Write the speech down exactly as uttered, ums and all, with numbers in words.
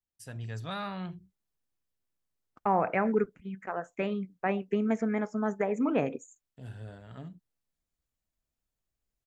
As amigas vão. Ó, é um grupinho que elas têm, vai bem mais ou menos umas dez mulheres. Aham.